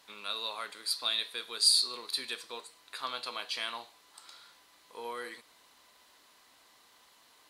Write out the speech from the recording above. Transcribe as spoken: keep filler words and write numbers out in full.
and a little hard to explain. If it was a little too difficult, comment on my channel, or you